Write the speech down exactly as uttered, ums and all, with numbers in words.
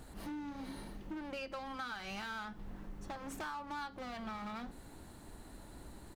มันดีตรงไหนอ่ะฉันเศร้ามากเลยนะ